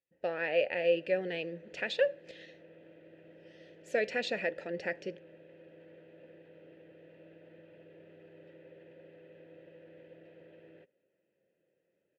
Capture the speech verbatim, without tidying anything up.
by a girl named Tasha. So Tasha had contacted